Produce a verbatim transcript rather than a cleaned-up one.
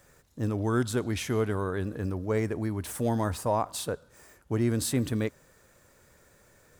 in the words that we should, or in, in the way that we would form our thoughts that would even seem to make